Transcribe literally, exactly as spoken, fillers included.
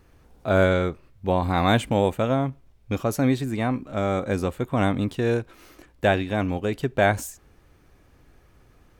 با همش موافقم. میخواستم یه چیزی هم اضافه کنم، این که دقیقاً موقعی که بحث